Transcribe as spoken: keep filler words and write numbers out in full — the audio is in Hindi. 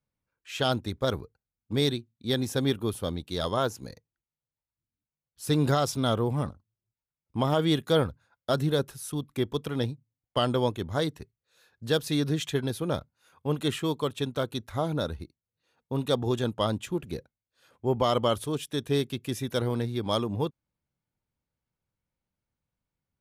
शांति पर्व मेरी यानी समीर गोस्वामी की आवाज में। सिंहासनारोहण। महावीर कर्ण अधिरथ सूत के पुत्र नहीं, पांडवों के भाई थे। जब से युधिष्ठिर ने सुना, उनके शोक और चिंता की थाह न रही। उनका भोजन पान छूट गया। वो बार बार सोचते थे कि किसी तरह उन्हें ये मालूम हो